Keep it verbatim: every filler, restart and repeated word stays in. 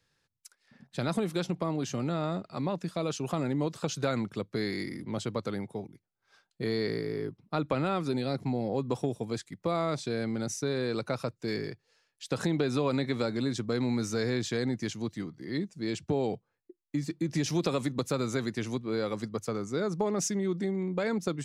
כשאנחנו נפגשנו פעם ראשונה, אמרתי לך על השולחן, אני מאוד חשדן כלפי מה שבאת למכור לי. על פניו זה נראה כמו עוד בחור חובש כיפה, שמנסה לקחת שטחים באזור הנגב והגליל, שבהם הוא מזהה שאין התיישבות יהודית, ויש פה התיישבות ערבית בצד הזה, והתיישבות ערבית בצד הזה, אז בואו נשים יהודים באמצע,